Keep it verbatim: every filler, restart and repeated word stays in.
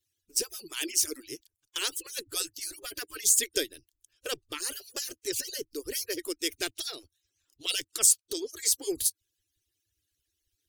जब मानिसहरूले आफ्ना गल्तीहरूबाट पनि सिक्दैनन् र बारम्बार त्यसैलाई दोहोऱ्याइरहेको देख्दा त मलाई कस्तो रिस उठ्छ।